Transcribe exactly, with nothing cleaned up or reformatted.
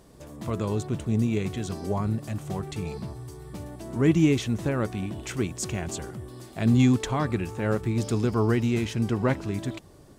for those between the ages of one and fourteen. Radiation therapy treats cancer, and new targeted therapies deliver radiation directly to cancer.